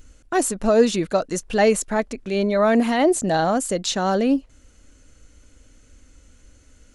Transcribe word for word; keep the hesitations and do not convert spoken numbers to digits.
"I suppose you've got this place practically in your own hands now," said Charlie.